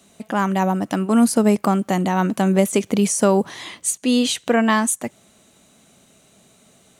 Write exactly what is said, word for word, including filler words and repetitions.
reklám, dáváme tam bonusový content, dáváme tam věci, které jsou spíš pro nás tak